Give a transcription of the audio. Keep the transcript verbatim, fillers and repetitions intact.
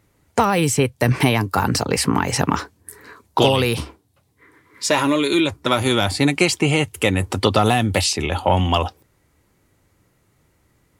Tai sitten meidän kansallismaisema. Koli. Sehän oli yllättävän hyvä. Siinä kesti hetken, että tota lämpesi sille hommalle.